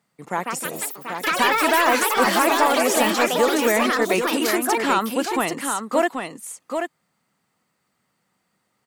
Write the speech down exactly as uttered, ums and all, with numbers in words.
Practices. Pack your bags with high-quality essentials you'll be wearing for vacations to come with Quince. Go to Quince. Go to